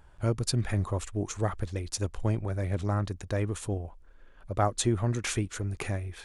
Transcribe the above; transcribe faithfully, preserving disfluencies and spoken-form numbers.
Herbert and Pencroft walked rapidly to the point where they had landed the day before, about two hundred feet from the cave.